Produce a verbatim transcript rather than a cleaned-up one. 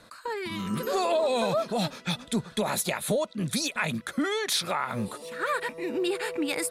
kalt. Oh, oh, du, du hast ja Pfoten wie ein Kühlschrank. Ja, mir, mir ist